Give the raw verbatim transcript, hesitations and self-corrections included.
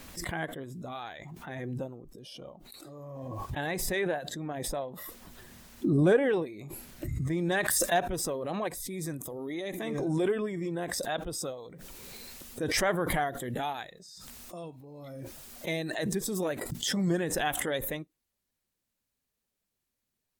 these characters die, I am done with this show. Oh. And I say that to myself. Literally, the next episode, I'm like season three, I think. Yeah. Literally, the next episode, the Trevor character dies. Oh boy! And this is like two minutes after I think